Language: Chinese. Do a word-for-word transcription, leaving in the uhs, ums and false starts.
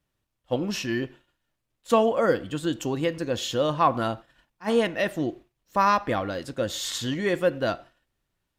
同时，周二也就是昨天这个十二号呢 ，I M F 发表了这个十月份的